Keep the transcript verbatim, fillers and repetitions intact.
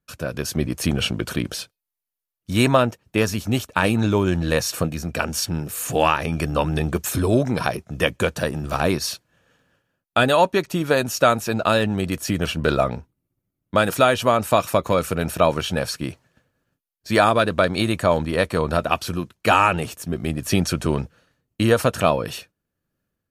des medizinischen Betriebs. Jemand, der sich nicht einlullen lässt von diesen ganzen voreingenommenen Gepflogenheiten der Götter in Weiß. Eine objektive Instanz in allen medizinischen Belangen. Meine Fleischwarenfachverkäuferin Frau Wischnewski. Sie arbeitet beim Edeka um die Ecke und hat absolut gar nichts mit Medizin zu tun. Ihr vertraue ich.